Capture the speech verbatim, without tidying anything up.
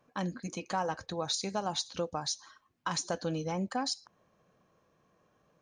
en criticar l'actuació de les tropes estatunidenques